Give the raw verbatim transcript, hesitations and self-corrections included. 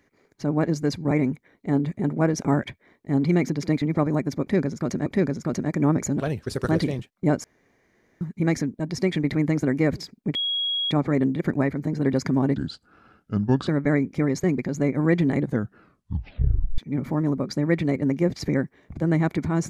So what is this writing, and and what is art? And he makes a distinction. You probably like this book too, because it's got some too, because it's got some economics in it. Plenty, reciprocal exchange. Yes. He makes a, a distinction between things that are gifts, which operate in a different way from things that are just commodities. And books are a very curious thing because they originate, if they're you know, formula books, they originate in the gift sphere, but then they have to pass